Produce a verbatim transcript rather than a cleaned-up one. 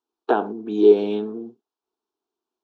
También